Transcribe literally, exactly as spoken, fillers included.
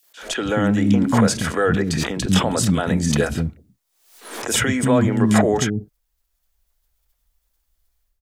to learn the inquest verdict into Thomas Manning's death. The three-volume report